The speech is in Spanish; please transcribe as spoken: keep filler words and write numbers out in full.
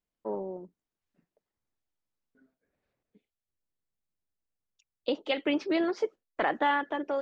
O es que al principio no se trata tanto